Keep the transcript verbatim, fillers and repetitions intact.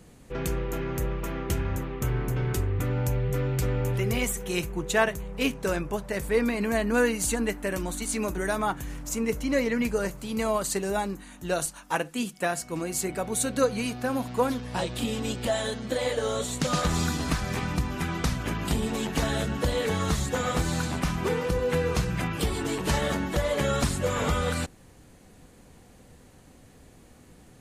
Tenés que escuchar esto en Posta F M en una nueva edición de este hermosísimo programa Sin Destino, y el único destino se lo dan los artistas, como dice Capusotto, y hoy estamos con... Hay química entre los dos, química entre los dos, uh, química entre los dos.